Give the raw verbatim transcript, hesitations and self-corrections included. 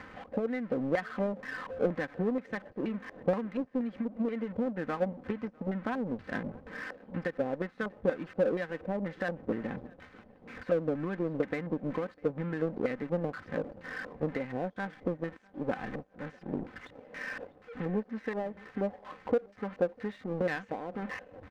von den Sachen. Und der König sagt zu ihm, warum gehst du nicht mit mir in den Tempel? Warum betest du den Baal nicht an? Und der David sagt, ja, ich verehre keine Standbilder, sondern nur den lebendigen Gott, der Himmel und Erde gemacht hat. Und der Herrschaft besitzt über alles, was lebt. Wir müssen vielleicht noch kurz noch dazwischen ja. sagen,